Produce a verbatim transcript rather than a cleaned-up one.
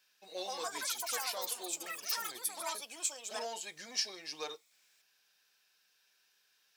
olmadığı için, çok, çok şanslı olduğunu düşünmediğim için bronz ve gümüş oyuncuların bronz ve gümüş oyuncuların